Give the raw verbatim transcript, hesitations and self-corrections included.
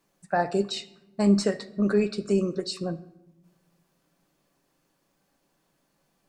baggage, entered and greeted the Englishman.